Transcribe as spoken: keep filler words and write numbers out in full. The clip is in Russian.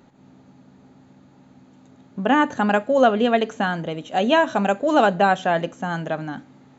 брат хамракулов лев александрович а я хамракулова даша александровна